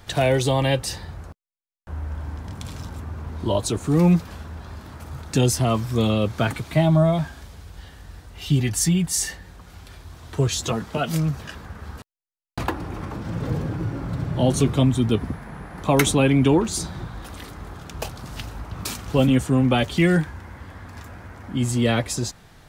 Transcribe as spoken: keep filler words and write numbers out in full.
Tires on it. Lots of room. Does have a backup camera. Heated seats. Push start button. Also comes with the power sliding doors. Plenty of room back here. Easy access